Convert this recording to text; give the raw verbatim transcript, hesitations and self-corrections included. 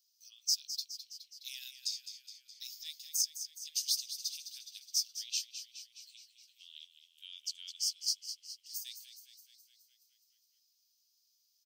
concept. And I think it's interesting to take that into consideration when you're working with the nine Gods, Goddesses. You think